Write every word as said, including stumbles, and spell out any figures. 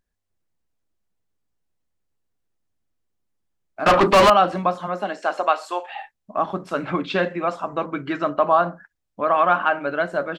انا كنت والله العظيم بصحى مثلا الساعه سبعة الصبح، واخد سندوتشاتي واصحى بضرب الجزم طبعا، واروح رايح على المدرسه يا باشا.